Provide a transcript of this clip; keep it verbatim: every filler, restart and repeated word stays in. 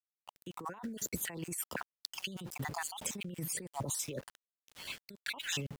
и главный специалист в клинике доказательной медицины «Росвет». Но также